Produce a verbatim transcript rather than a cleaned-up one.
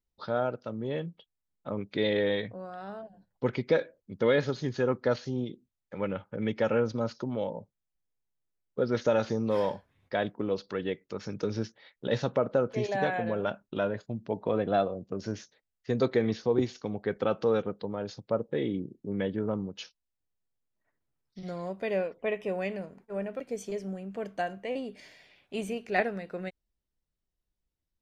dibujar también, aunque, Wow. porque ca- te voy a ser sincero, casi, bueno, en mi carrera es más como, pues, de estar haciendo cálculos, proyectos, entonces la- esa parte artística como Claro. la, la dejo un poco de lado, entonces siento que en mis hobbies como que trato de retomar esa parte y, y me ayudan mucho. No, pero, pero qué bueno, qué bueno porque sí es muy importante y, y sí, claro, me comentas.